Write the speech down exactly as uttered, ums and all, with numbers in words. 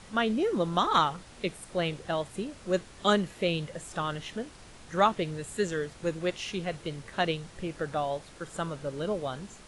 "My new mamma!" exclaimed Elsie, with unfeigned astonishment, dropping the scissors with which she had been cutting paper dolls for some of the little ones.